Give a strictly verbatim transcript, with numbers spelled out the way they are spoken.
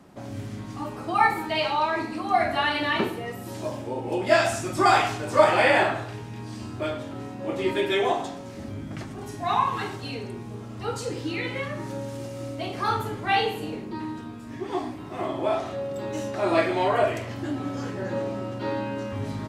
Of course they are. You're Dionysus. Oh, oh, oh, yes, that's right. That's right, I am. But what do you think they want? What's wrong with you? Don't you hear them? They come to praise you. Oh, oh well, I like them already.